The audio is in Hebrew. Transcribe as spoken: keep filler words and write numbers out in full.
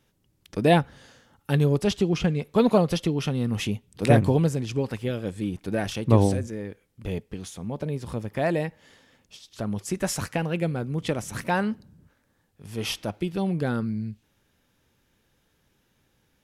אתה יודע, אני רוצה שתראו שאני, קודם כל אני רוצה שתראו שאני אנושי. אתה יודע, קוראים לזה לשבור את הקיר הרביעי. אתה יודע, שהייתי עושה את זה בפרסומות, אני זוכר וכאלה, שאתה מוציא את השחקן רגע מהדמות של השחקן, ושאתה פתאום גם